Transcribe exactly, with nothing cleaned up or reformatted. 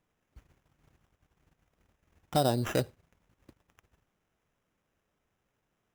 А раньше?